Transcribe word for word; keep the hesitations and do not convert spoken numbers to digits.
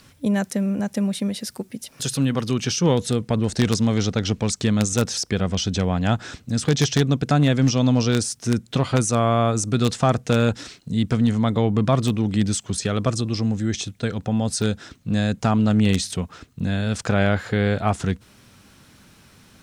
I na tym, na tym musimy się skupić. Coś, co mnie bardzo ucieszyło, co padło w tej rozmowie, że także polski M S Z wspiera wasze działania. Słuchajcie, jeszcze jedno pytanie. Ja wiem, że ono może jest trochę za zbyt otwarte i pewnie wymagałoby bardzo długiej dyskusji, ale bardzo dużo mówiłyście tutaj o pomocy tam na miejscu, w krajach Afryki.